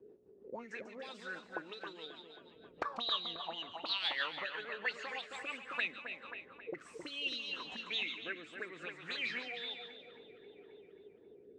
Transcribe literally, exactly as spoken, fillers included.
We it wasn't literally hung on fire, but we saw something. It seemed to be. There was, there was a visual